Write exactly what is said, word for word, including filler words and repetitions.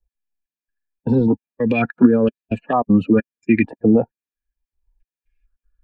This is the power box we always have problems with. You could take a look.